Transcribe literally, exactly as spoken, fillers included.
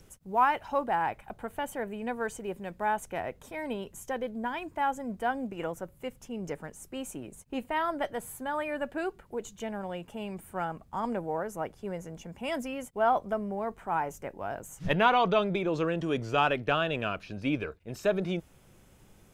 Wyatt Hoback, a professor of the University of Nebraska at Kearney, studied nine thousand dung beetles of fifteen different species. He found that the smellier the poop, which generally came from omnivores like humans and chimpanzees, well, the more prized it was. And not all dung beetles are into exotic dining options either. In seventeen